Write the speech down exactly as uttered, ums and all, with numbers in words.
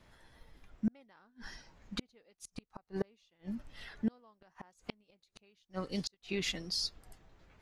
Minna, due to its depopulation, no longer has any educational institutions.